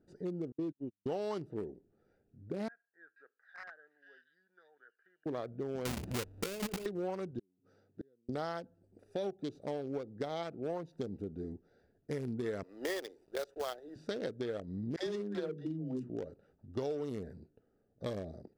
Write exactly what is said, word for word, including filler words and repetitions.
individuals going through. That is the pattern where you know that people are doing whatever they want to do. They're not focused on what God wants them to do. And there are many. That's why he said there are many there be which what? Go in. Uh,